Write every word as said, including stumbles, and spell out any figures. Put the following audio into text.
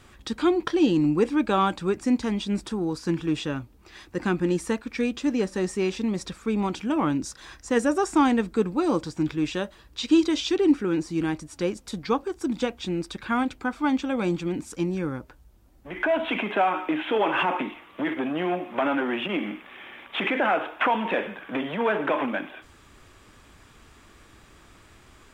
to come clean with regard to its intentions towards Saint Lucia. The company's secretary to the association, Mister Fremont Lawrence, says as a sign of goodwill to Saint Lucia, Chiquita should influence the United States to drop its objections to current preferential arrangements in Europe. Because Chiquita is so unhappy with the new banana regime, Chiquita has prompted the U S government